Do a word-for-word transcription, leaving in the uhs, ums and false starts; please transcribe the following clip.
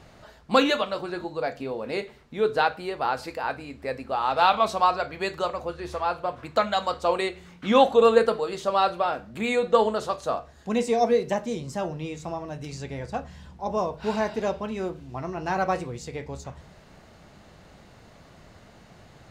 मैले भन्न खोजेको कुरा के हो भने यो जातीय भाषिक आदि इत्यादिको आधारमा समाजमा विभेद गर्न खोज्ने समाजमा वितण्डा मचाउने यो कुरोले त भोलि समाजमा गृहयुद्ध हुन सक्छ। पुणे चाहिँ अब जातीय हिंसा हुने सम्भावना देखिसकेको छ। अब पोखरातिर पनि यो भनौँ न नाराबाजी भइसकेको छ।